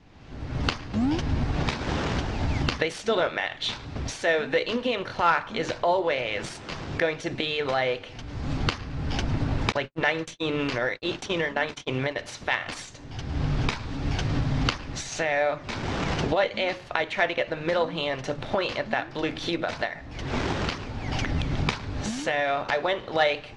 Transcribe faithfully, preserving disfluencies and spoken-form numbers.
they still don't match. So the in-game clock is always going to be like like nineteen or eighteen or nineteen minutes fast. So what if I try to get the middle hand to point at that blue cube up there? So I went like